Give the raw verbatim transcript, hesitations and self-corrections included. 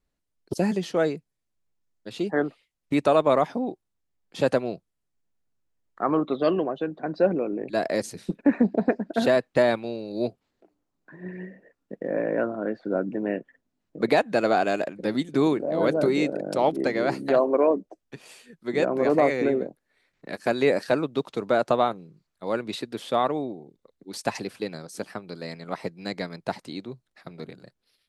سهل شويه. ماشي. حلو. في طلبه راحوا شتموه. عملوا تظلم عشان الامتحان سهل ولا ايه؟ لا اسف، شتموه. يا يا نهار اسود على الدماغ. بجد انا بقى لا لا ده مين دول؟ لا هو لا انتوا ايه؟ ده انتوا عبط يا دي, دي جماعه. امراض، دي بجد امراض حاجه غريبه. عقليه. خلي خلوا الدكتور بقى طبعا اولا بيشد في شعره واستحلف لنا، بس الحمد لله يعني الواحد نجا من تحت ايده الحمد لله.